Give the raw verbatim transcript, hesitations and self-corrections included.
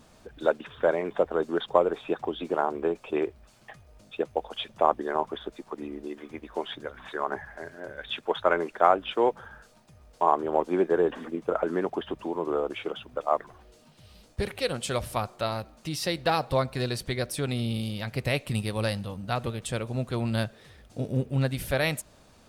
la differenza tra le due squadre sia così grande che sia poco accettabile, no? Questo tipo di, di, di considerazione. Eh, ci può stare nel calcio, ma a mio modo di vedere l'Inter almeno questo turno doveva riuscire a superarlo. Perché non ce l'ha fatta? Ti sei dato anche delle spiegazioni anche tecniche, volendo, dato che c'era comunque un, un, una differenza?